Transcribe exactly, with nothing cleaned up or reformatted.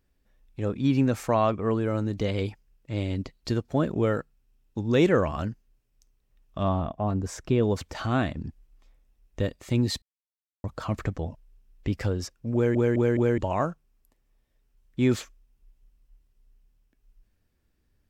you know, eating the frog earlier in the day, and to the point where later on, uh, on the scale of time, that things are more comfortable, because where, where, where, where bar, you've